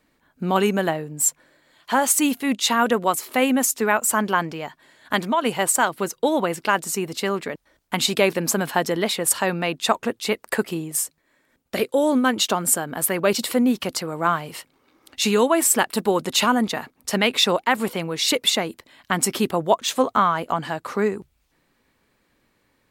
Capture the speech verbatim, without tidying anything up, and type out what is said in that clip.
Molly Malone's. Her seafood chowder was famous throughout Sandlandia, and Molly herself was always glad to see the children, and she gave them some of her delicious homemade chocolate chip cookies. They all munched on some as they waited for Nika to arrive. She always slept aboard the Challenger to make sure everything was shipshape and to keep a watchful eye on her crew.